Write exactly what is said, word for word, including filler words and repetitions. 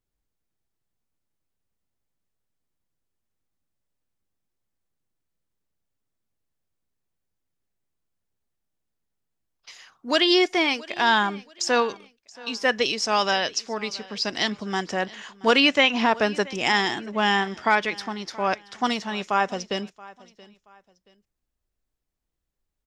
What do you think? Um, so you said that you saw that it's forty-two percent implemented. What do you think happens at the end when Project twenty twenty twenty twenty-five has been?